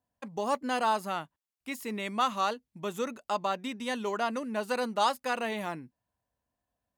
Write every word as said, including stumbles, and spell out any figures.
ਮੈਂ ਬਹੁਤ ਨਾਰਾਜ਼ ਹਾਂ ਕਿ ਸਿਨੇਮਾ ਹਾਲ ਬਜ਼ੁਰਗ ਆਬਾਦੀ ਦੀਆਂ ਲੋੜਾਂ ਨੂੰ ਨਜ਼ਰਅੰਦਾਜ਼ ਕਰ ਰਹੇ ਹਨ।